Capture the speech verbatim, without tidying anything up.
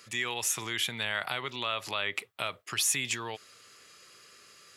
ideal solution there. I would love like a procedural